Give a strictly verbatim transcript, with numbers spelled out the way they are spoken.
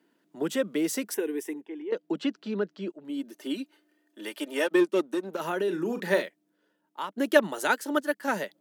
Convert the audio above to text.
मुझे basic servicing के लिए उचित कीमत की उम्मीद थी, लेकिन यह बिल तो दिन दहाड़े लूट है। आपने क्या मजाक समझ रखा है?